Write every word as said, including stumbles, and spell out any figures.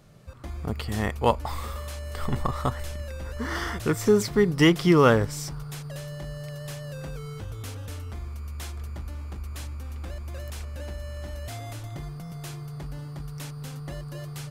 Okay, well, come on. This is ridiculous.